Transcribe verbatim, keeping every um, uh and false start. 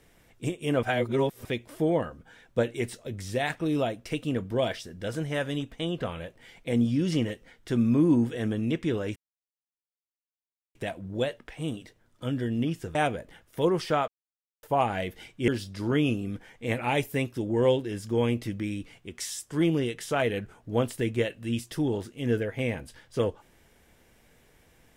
in a hieroglyphic form. But it's exactly like taking a brush that doesn't have any paint on it and using it to move and manipulate that wet paint underneath of it. Photoshop five is dream, and I think the world is going to be extremely excited once they get these tools into their hands. So